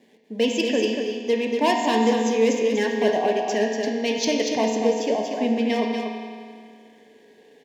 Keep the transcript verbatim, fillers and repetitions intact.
Basically, the report sounded serious enough for the auditor to mention the possibility of criminal